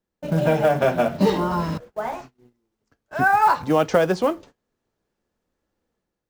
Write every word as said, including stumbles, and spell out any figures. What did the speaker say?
What? Do you want to try this one?